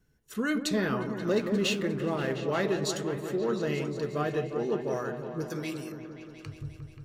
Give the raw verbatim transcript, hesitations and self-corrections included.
Through town, Lake Michigan Drive widens to a four-lane divided boulevard with a median.